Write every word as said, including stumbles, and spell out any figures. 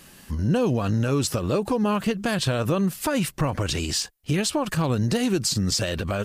No one knows the local market better than Fife Properties. Here's what Colin Davidson said about